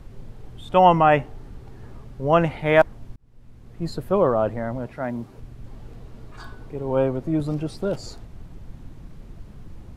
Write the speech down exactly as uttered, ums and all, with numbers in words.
Still on my one half piece of filler rod here. I'm going to try and get away with using just this.